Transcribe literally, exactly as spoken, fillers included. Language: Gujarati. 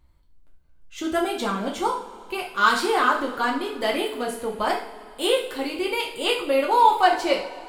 શું તમે જાણો છો કે આજે આ દુકાનની દરેક વસ્તુ પર એક ખરીદીને એક મેળવો ઓફર છે?